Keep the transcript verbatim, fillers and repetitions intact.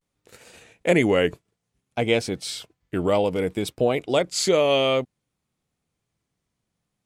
Anyway, I guess it's irrelevant at this point. Let's uh,